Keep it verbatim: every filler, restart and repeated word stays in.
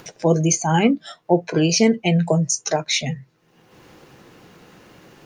for design, operation, and construction.